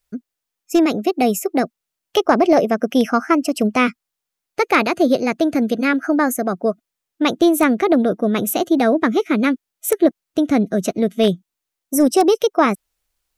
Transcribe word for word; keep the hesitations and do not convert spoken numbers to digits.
Duy Mạnh viết đầy xúc động. Kết quả bất lợi và cực kỳ khó khăn cho chúng ta. Tất cả đã thể hiện là tinh thần Việt Nam không bao giờ bỏ cuộc. Mạnh tin rằng các đồng đội của Mạnh sẽ thi đấu bằng hết khả năng, sức lực, tinh thần ở trận lượt về. Dù chưa biết kết quả,